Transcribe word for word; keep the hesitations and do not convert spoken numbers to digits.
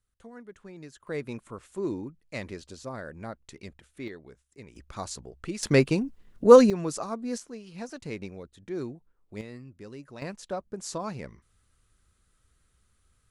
Torn between his craving for food and his desire not to interfere with any possible peacemaking, William was obviously hesitating what to do when Billy glanced up and saw him.